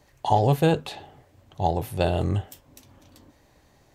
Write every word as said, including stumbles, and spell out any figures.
all of it, all of them.